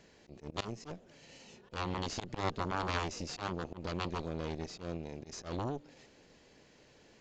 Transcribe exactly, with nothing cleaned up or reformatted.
Intendencia. El municipio tomó la decisión conjuntamente con la Dirección de Salud